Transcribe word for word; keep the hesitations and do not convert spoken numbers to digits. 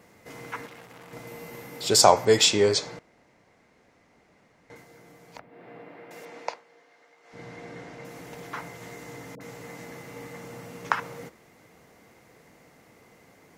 It's just how big she is.